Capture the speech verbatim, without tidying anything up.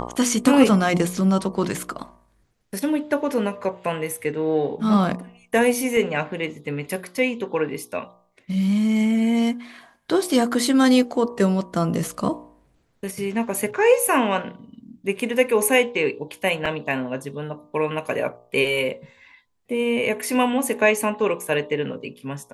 私行ったこはい。とないです。どんなとこですか？私も行ったことなかったんですけど、本は当に大自然に溢れててめちゃくちゃいいところでした。い。ええ、どうして屋久島に行こうって思ったんですか？私、なんか世界遺産はできるだけ抑えておきたいなみたいなのが自分の心の中であって、で、屋久島も世界遺産登録されてるので行きました。